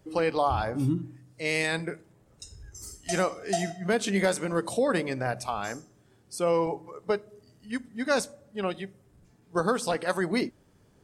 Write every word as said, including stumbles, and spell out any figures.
played live. Mm-hmm. And, you know, you, you mentioned you guys have been recording in that time. So, but you you guys, you know, you rehearse like every week.